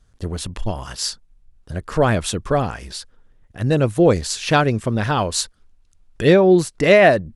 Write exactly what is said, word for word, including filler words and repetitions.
There was a pause, then a cry of surprise, and then a voice shouting from the house, "Bill's dead!"